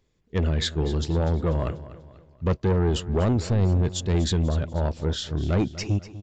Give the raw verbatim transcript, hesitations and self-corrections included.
in high school is long gone, but there is one thing that stays in my office from nineteen